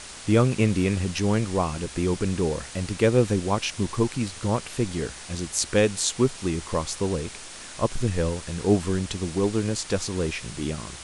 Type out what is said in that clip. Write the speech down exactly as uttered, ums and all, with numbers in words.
The young Indian had joined Rod at the open door, and together they watched Mukoki's gaunt figure as it sped swiftly across the lake, up the hill, and over into the wilderness desolation beyond.